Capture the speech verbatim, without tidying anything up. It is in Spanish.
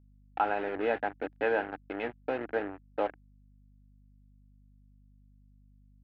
a la alegría que antecede al nacimiento del Redentor.